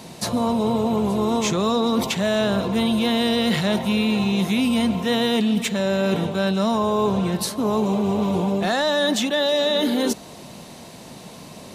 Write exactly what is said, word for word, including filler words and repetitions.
تو شد کعبه حقیقی دل کربلای تو اجر